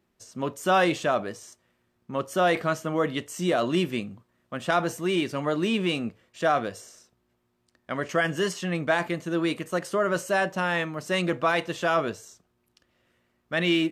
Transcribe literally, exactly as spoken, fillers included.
Motzai Shabbos. Motzai comes from the word Yetzia, leaving. When Shabbos leaves, when we're leaving Shabbos, and we're transitioning back into the week, it's like sort of a sad time. We're saying goodbye to Shabbos. Many